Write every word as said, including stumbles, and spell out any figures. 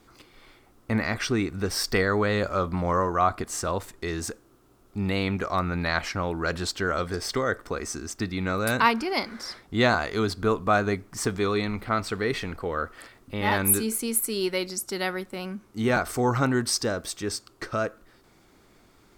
And actually, the stairway of Morro Rock itself is named on the National Register of Historic Places. Did you know that? I didn't. Yeah, it was built by the Civilian Conservation Corps. And at C C C, they just did everything. Yeah, four hundred steps just cut